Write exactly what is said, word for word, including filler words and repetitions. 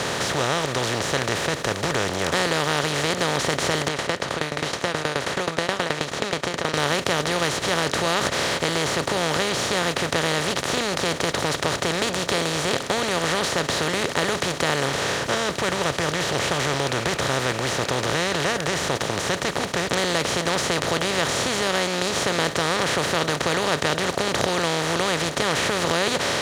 soir dans une salle des fêtes à Boulogne. À leur arrivée dans cette salle des fêtes rue Gustave Flaubert, la victime était en arrêt cardio-respiratoire. Les secours ont réussi à récupérer la victime qui a été transportée médicalisée en urgence absolue à l'hôpital. Un poids lourd a perdu son chargement de betterave à Gouy-Saint-André. La D cent trente-sept est coupée. L'accident s'est produit vers six heures trente ce matin. Un chauffeur de poids lourd a perdu le contrôle en voulant éviter un chevreuil.